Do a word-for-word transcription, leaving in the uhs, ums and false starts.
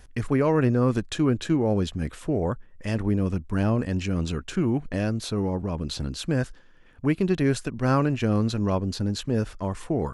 If we already know that two and two always make four, and we know that Brown and Jones are two, and so are Robinson and Smith, we can deduce that Brown and Jones and Robinson and Smith are four.